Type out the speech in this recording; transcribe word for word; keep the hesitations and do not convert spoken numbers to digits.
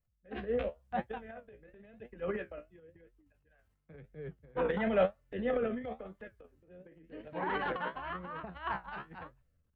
Leo, meteme antes, meteme antes que lo voy al partido de River Nacional. Teníamos, lo, teníamos los mismos conceptos, entonces no te quise.